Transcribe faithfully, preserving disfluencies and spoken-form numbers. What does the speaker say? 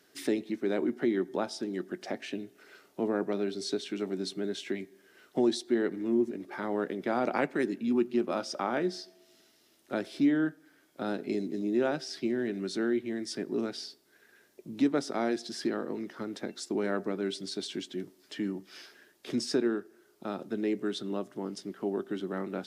Thank you for that. We pray your blessing, your protection over our brothers and sisters, over this ministry. Holy Spirit, move in power. And God, I pray that you would give us eyes uh, here uh, in, in the U S, here in Missouri, here in Saint Louis. Give us eyes to see our own context the way our brothers and sisters do, to consider uh, the neighbors and loved ones and coworkers around us.